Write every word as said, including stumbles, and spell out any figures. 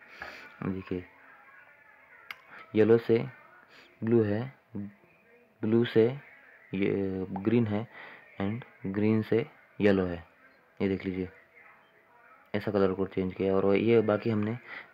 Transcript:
देखिए येलो से ब्लू है, ब्लू से ये ग्रीन है एंड ग्रीन से येलो है। ये देख लीजिए ऐसा कलर कोड चेंज किया। और ये बाकी हमने